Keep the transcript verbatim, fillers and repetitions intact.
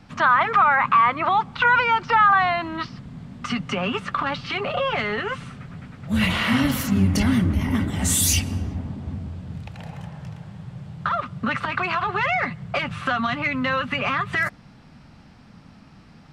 Time for our annual trivia challenge! Today's question is... What have you done, Alice? Oh, looks like we have a winner! It's someone who knows the answer